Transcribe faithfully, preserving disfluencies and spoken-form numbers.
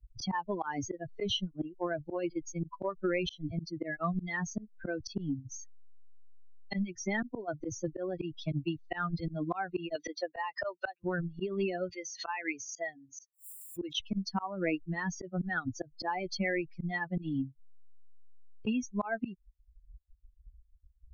metabolize it efficiently or avoid its incorporation into their own nascent proteins. An example of this ability can be found in the larvae of the tobacco buttworm Heliothis virescens, which can tolerate massive amounts of dietary cannabinine. These larvae